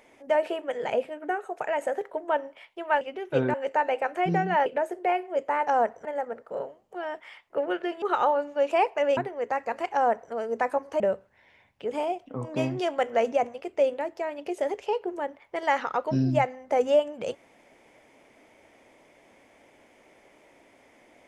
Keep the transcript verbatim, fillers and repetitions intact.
Đôi khi mình lại đó không phải là sở thích của mình, nhưng mà những cái việc đó Ừ. người ta lại cảm thấy đó Ừm. là việc đó xứng đáng với người ta, ờ, nên là mình cũng, ơ, cũng đương nhiên họ người khác, tại vì có được người ta cảm thấy, ờ, người người ta không thấy được, kiểu thế. Ô kê. Giống như mình lại dành những cái tiền đó cho những cái sở thích khác của mình, nên là họ cũng Ừm. dành thời gian để